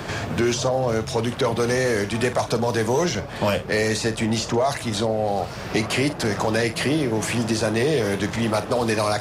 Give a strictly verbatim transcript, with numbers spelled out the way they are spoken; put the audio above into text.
deux cents euh, producteurs de lait euh, du département des Vosges. Ouais. Et c'est une histoire qu'ils ont écrite, qu'on a écrite au fil des années. Euh, depuis maintenant, on est dans la